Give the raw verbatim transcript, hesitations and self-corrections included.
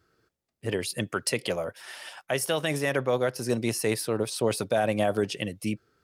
hitters in particular. I still think Xander Bogaerts is going to be a safe sort of source of batting average in a deep